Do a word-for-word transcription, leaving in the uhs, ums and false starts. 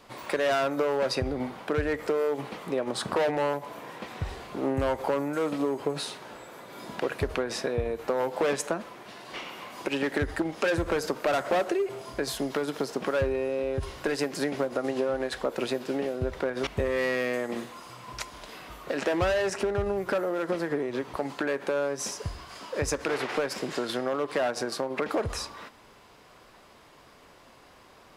creando o haciendo un proyecto, digamos, cómodo, no con los lujos, porque pues eh, todo cuesta. Pero yo creo que un presupuesto para Quatri es un presupuesto por ahí de trescientos cincuenta millones, cuatrocientos millones de pesos. Eh, el tema es que uno nunca logra conseguir completa es, ese presupuesto, entonces uno lo que hace son recortes.